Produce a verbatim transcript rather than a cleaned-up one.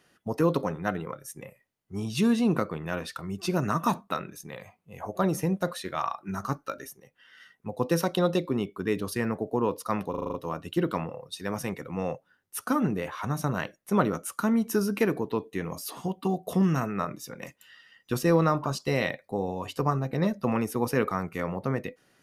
モテ男になるにはですね、二重人格になるしか道がなかったんですね。えー、他に選択肢がなかったですね。もう小手先のテクニックで女性の心をつかむことはできるかもしれませんけども、掴んで離さない、つまりは掴み続けることっていうのは相当困難なんですよね。女性をナンパして、こう、一晩だけね、共に過ごせる関係を求めて